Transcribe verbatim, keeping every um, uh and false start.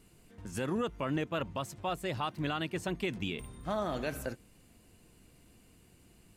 जरूरत पड़ने पर बसपा से हाथ मिलाने के संकेत दिए। हाँ, अगर सर